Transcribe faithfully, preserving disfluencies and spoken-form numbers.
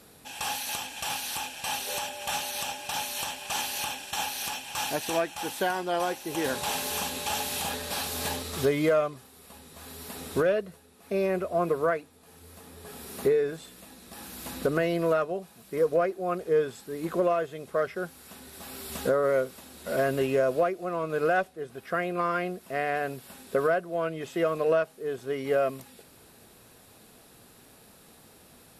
That's like the sound I like to hear. The um, red hand on the right is the main level. The white one is the equalizing pressure. There are, and the uh, white one on the left is the train line, and the red one you see on the left is the um,